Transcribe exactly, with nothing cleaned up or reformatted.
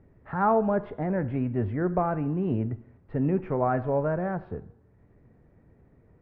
How much energy does your body need to neutralize all that acid?